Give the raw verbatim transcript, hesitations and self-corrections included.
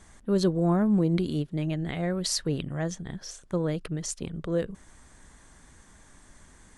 It was a warm, windy evening, and the air was sweet and resinous, the lake misty and blue.